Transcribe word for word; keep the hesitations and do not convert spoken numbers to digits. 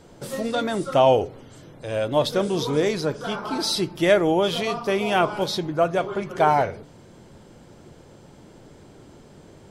Fundamental. É, nós temos leis aqui que sequer hoje têm a possibilidade de aplicar.